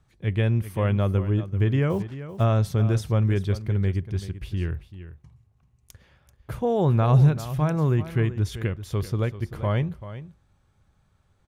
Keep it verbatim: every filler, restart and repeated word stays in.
again for another video. Uh, so in this one, we are just going to make it disappear. Cool, now let's finally create the script. So select the coin.